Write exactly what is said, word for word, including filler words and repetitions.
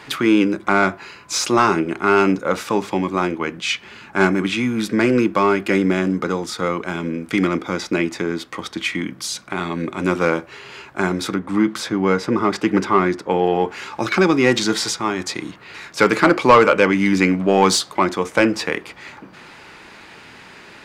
between uh, slang and a full form of language. Um, it was used mainly by gay men, but also um, female impersonators, prostitutes, um, and other um, sort of groups who were somehow stigmatized or, or kind of on the edges of society. So the kind of palaver that they were using was quite authentic.